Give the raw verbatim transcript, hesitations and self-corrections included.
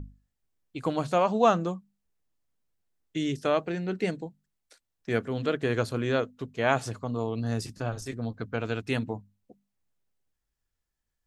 Y como estaba jugando y estaba perdiendo el tiempo, te iba a preguntar que de casualidad, ¿tú qué haces cuando necesitas así como que perder tiempo?